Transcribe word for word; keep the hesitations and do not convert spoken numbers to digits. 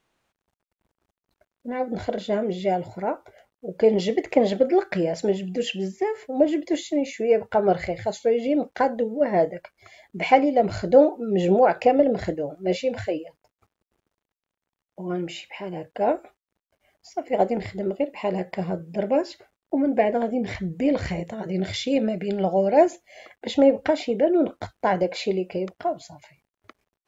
نعاود نخرجها من الجهه الاخرى وكنجبد كنجبد القياس، ما جبدوش بزاف وما جبدوش ثاني شويه، بقى مرخي خاصو يجي مقاد هو هذاك، بحال الا مخدوم مجموع كامل مخدوم ماشي مخيط. وغنمشي بحال هكا صافي، غادي نخدم غير بحال هكا هاد الضربات، ومن بعد غادي نخبي الخيط، غادي نخشيه ما بين الغراز باش ما يبقاش يبان، ونقطع داكشي اللي كيبقى وصافي.